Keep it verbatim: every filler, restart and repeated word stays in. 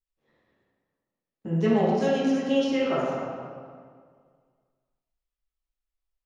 うん、でも普通に通勤してるからさ。